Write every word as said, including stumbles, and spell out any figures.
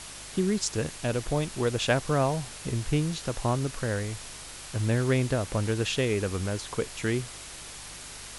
He reached it at a point where the chaparral impinged upon the prairie, and there reined up under the shade of a mezquit tree.